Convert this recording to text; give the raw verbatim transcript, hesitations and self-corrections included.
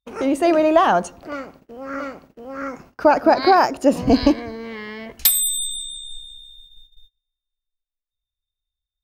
Did you say really loud? Quack, quack, quack, does he?